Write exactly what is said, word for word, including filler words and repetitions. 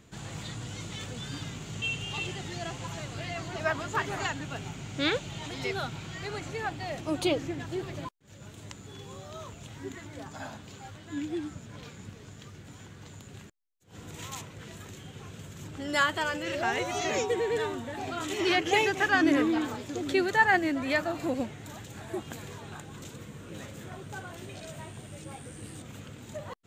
응? 어, 쟤. 나 잘하는 거 알지? 네가 키우다 따라하는, 키우다라는 네가 가고.